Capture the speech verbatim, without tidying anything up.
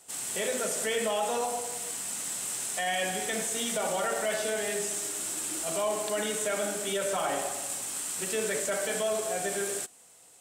Here is the spray nozzle, and you can see the water pressure is about twenty-seven P S I, which is acceptable as it is